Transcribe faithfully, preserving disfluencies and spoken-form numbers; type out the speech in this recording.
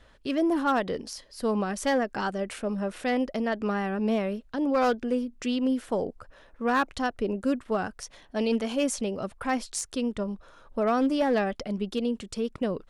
Even the Hardens, so Marcella gathered from her friend and admirer Mary, unworldly, dreamy folk, wrapped up in good works and in the hastening of Christ's kingdom, were on the alert and beginning to take note.